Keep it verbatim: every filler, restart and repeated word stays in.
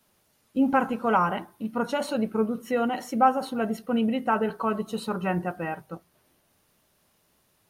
In particolare, il processo di produzione si basa sulla disponibilità del codice sorgente aperto.